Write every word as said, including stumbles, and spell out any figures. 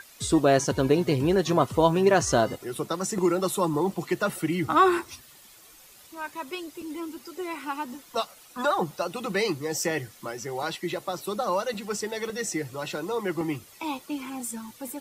Suba, essa também termina de uma forma engraçada. Eu só tava segurando a sua mão porque tá frio. Ah, eu acabei entendendo tudo errado. Ah, não, tá tudo bem, é sério. Mas eu acho que já passou da hora de você me agradecer. Não acha não, Megumin? É, tem razão. Você